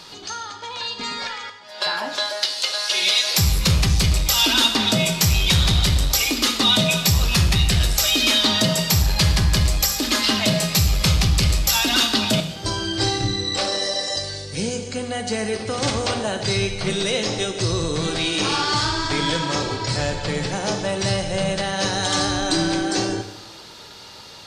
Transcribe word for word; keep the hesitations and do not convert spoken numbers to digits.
एक नजर तो न देख ले जो गोरी, दिल में उठत हवे लहरा।